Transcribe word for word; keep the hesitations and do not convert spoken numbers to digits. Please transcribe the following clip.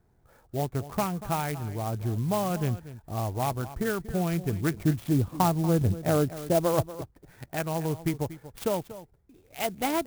Walter Cronkite and Roger Mudd and uh, Robert Pierpoint and Richard C. Hodlin and Eric Severoff and all those people. So at that